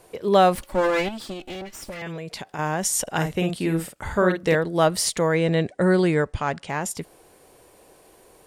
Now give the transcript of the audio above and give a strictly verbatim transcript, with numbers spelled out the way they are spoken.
love Corey. He is family to us. I think you've heard their love story in an earlier podcast. If